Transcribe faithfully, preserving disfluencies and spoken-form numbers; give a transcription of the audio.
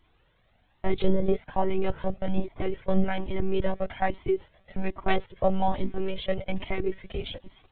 A journalist calling a company's telephone line in the middle of a crisis to request for more information and clarifications.